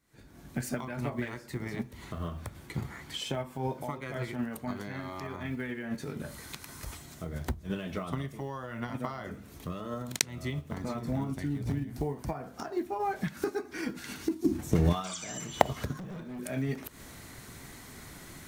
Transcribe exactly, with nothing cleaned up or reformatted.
Except that's not be activated. Uh huh. Shuffle all cards from your opponent's hand field and graveyard into the deck. Okay. And then I draw twenty-four and not five. Uh, nineteen. That's one, two, three, four, five. I need four. It's a lot of damage. I need.